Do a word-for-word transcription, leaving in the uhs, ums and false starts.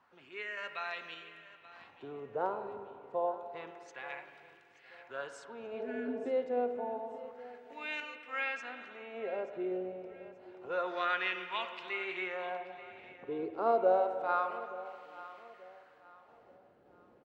Here by me to die for him stand. The sweet and bitter foe will presently appear. The one in motley here, the other found